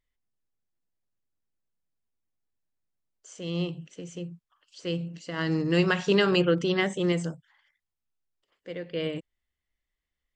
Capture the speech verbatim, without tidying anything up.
Sí, sí, sí, sí, ya no imagino mi rutina sin eso. Espero que